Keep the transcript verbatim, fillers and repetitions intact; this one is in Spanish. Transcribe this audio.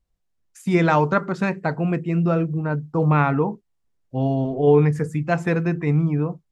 si la otra persona está cometiendo algún acto malo o, o necesita ser detenido,